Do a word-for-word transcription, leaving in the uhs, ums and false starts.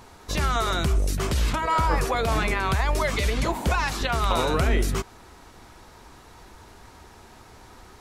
Tonight we're going out and we're giving you fashion. All right.